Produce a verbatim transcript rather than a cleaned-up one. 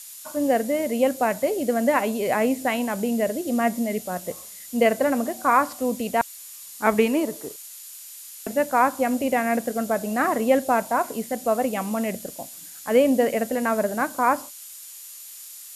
காசுங்கிறது real part, இது வந்து ஐ ஐ sign அப்படிங்கிறது இமேஜினரி பார்ட்டு. இந்த இடத்துல நமக்கு காஸ் டூ டீட்டா அப்படின்னு இருக்குது. இடத்துல காஸ் எம் டீட்டா என்ன எடுத்துருக்கோன்னு பார்த்தீங்கன்னா real part of Z power எம்ன்னு எடுத்திருக்கோம். அதே இந்த இடத்துல என்ன வருதுன்னா காஸ்